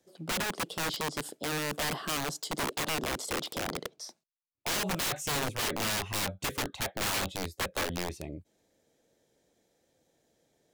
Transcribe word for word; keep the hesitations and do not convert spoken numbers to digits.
what implications, if any, that has to the other late-stage candidates? All the vaccines right now have different technologies that they're using.